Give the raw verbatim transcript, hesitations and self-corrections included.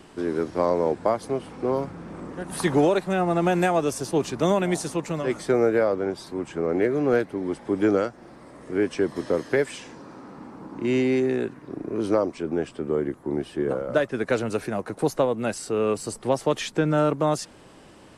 Евентуална опасност, но... Както си говорихме, ама на мен няма да се случи. Дано не ми се случи на мен. Всеки се надява да не се случи на него, но ето господина вече е потърпевш и знам, че днес ще дойде комисия. Да, дайте да кажем за финал. Какво става днес с това свлачище на Арбанаси?